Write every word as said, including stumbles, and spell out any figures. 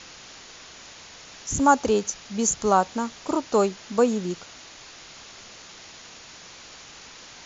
смотреть бесплатно крутой боевик